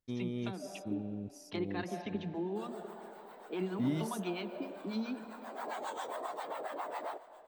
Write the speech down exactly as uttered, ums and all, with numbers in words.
Sim, sabe? Tipo, sim, aquele sim, cara que fica de sim. boa, ele não toma Isso, gap e